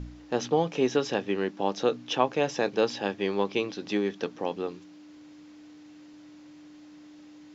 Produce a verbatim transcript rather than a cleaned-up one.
As more cases have been reported, childcare centres have been working to deal with the problem